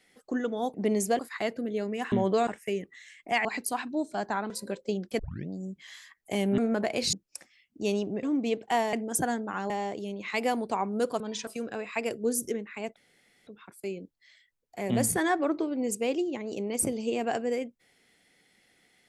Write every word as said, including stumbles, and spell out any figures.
كل مواقف بالنسبة له في حياتهم اليومية إمم. موضوع حرفيًا قاعد واحد صاحبه فتعالَ نشرب سيجارتين كده يعني آآ ما بقاش يعني منهم بيبقى قاعد مثلًا مع يعني حاجة متعمقة ما نشرب فيهم أوي حاجة جزء من حياتهم حرفيًا. آآ بس إمم. أنا برضه بالنسبة لي يعني الناس اللي هي بقى بدأت